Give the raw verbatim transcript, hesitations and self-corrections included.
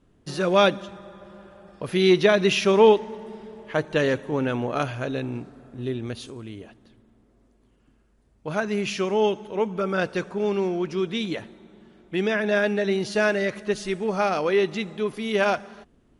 الزواج وفي إيجاد الشروط حتى يكون مؤهلاً للمسؤوليات. وهذه الشروط ربما تكون وجودية، بمعنى أن الإنسان يكتسبها ويجد فيها